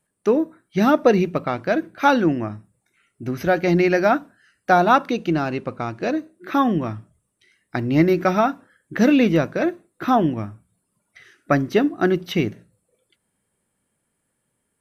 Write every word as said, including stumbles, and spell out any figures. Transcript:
तो यहाँ पर ही पकाकर खा लूँगा। दूसरा कहने लगा, तालाब के किनारे पकाकर खाऊंगा। अन्य ने कहा, घर ले जाकर खाऊंगा। पंचम अनुच्छेद।